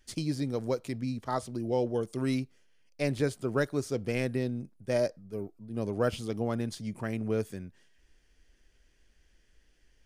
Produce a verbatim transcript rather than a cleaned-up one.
teasing of what could be possibly World War Three, and just the reckless abandon that the you know the Russians are going into Ukraine with, and